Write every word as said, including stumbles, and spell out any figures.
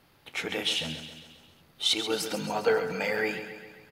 Tradition. She was the mother of Mary.